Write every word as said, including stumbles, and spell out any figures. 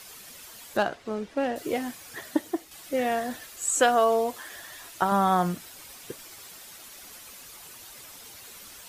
That was it, yeah. Yeah. So, um